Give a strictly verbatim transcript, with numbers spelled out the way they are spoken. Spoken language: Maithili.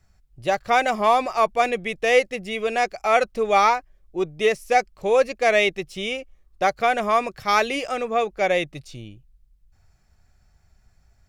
जखन हम अपन बितैत जीवनक अर्थ वा उद्देश्यक खोज करैत छी तखन हम खाली अनुभव करैत छी।